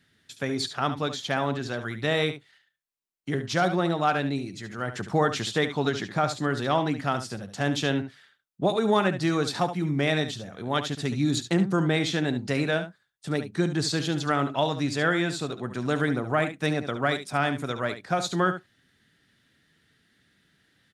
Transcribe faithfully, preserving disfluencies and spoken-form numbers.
face complex challenges every day. You're juggling a lot of needs. Your direct reports, your stakeholders, your customers, they all need constant attention. What we want to do is help you manage that. We want you to use information and data to make good decisions around all of these areas so that we're delivering the right thing at the right time for the right customer.